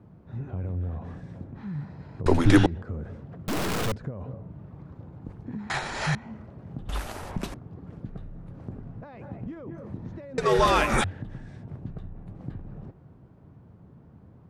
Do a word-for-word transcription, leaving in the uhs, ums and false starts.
I don't know. But we did. Could. Let's go. Hey, you! Stay in the line!